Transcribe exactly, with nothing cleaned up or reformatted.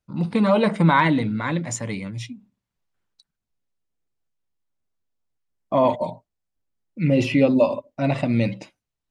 ممكن اقول لك في معالم معالم اثريه، ماشي. اه اه. ماشي يلا انا خمنت.